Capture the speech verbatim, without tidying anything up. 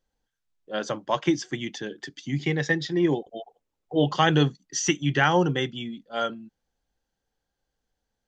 uh, some buckets for you to to puke in, essentially, or or, or kind of sit you down and maybe um